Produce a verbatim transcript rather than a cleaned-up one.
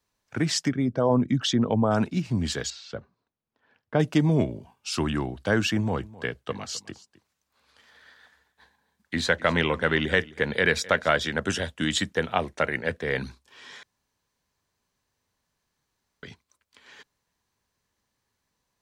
Ristiriita on yksinomaan ihmisessä. Kaikki muu sujuu täysin moitteettomasti. Isä Camillo käveli hetken edestakaisin ja pysähtyi sitten alttarin eteen.